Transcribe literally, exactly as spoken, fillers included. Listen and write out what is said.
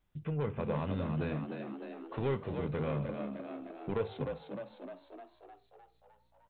이쁜 걸 다들 안 하는데 그걸 보고 내가 울었어.